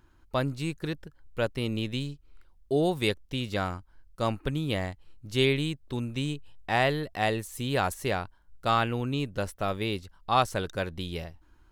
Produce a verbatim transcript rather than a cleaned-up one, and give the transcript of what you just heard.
पंजीकृत प्रतिनिधि ओह् व्यक्ति जां कंपनी ऐ जेह्‌ड़ी तुं'दी ऐल्ल ऐल्ल सी आसेआ कनूनी दस्तावेज हासल करदी ऐ।